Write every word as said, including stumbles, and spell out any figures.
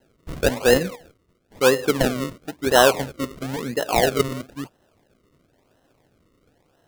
Denn wenn, sollte man nicht die Rauchentwicklung in der Algorithmen